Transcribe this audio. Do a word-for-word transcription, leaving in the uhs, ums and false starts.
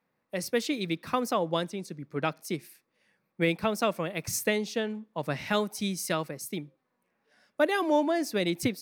especially if it comes out of wanting to be productive, when it comes out from an extension of a healthy self-esteem. But there are moments when it tips